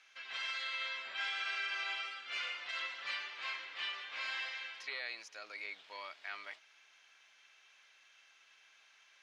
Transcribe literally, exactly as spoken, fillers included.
Tre inställda gig på en vecka.